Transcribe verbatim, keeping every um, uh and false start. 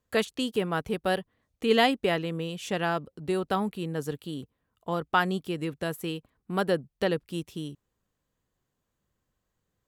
کشتی کے ماتھے پر طلائی پیالے میں شراب دیوتاؤں کی نذر کی اور پانی کے دیوتا سے مدد طلب کی تھی ۔